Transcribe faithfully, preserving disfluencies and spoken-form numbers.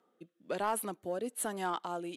razna poricanja, ali